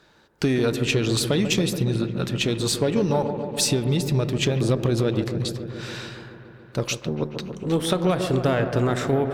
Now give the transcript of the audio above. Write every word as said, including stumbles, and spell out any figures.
Ты отвечаешь за свою часть, они отвечают за свою, но все вместе мы отвечаем за производительность. Так что вот... Ну, согласен, да, это наш опыт.